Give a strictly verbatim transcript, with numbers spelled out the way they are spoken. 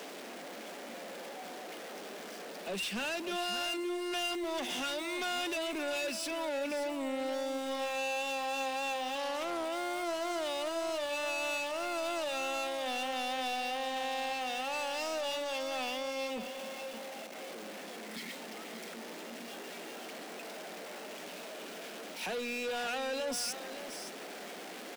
أشهد أن محمدًا رسول الله. حي على الصلاة.